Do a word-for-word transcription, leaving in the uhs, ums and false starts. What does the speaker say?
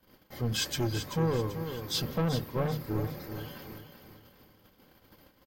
French to the core, symphonic rock group.